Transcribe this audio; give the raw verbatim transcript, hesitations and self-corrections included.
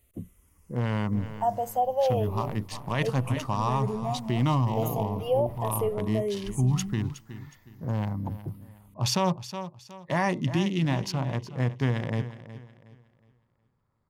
Øhm, så vi har et bredt repertoire og spænder over opera, ballet, skuespil. Øhm, og så er ideen altså, at, at, at